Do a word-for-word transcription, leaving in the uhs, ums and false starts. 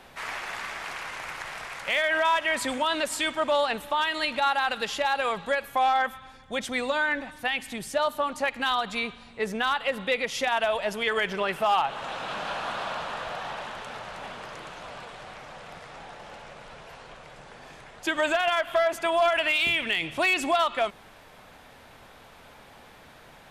Aaron Rodgers, who won the Super Bowl and finally got out of the shadow of Brett Favre, which we learned, thanks to cell phone technology, is not as big a shadow as we originally thought. To present our first award of the evening, please welcome